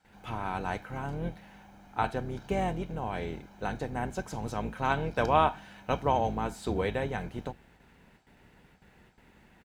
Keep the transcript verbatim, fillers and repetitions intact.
ผ่าหลายครั้งอาจจะมีแก้นิดหน่อยหลังจากนั้นสัก สองถึงสาม ครั้งแต่ว่ารับรองออกมาสวยได้อย่างที่ต้อง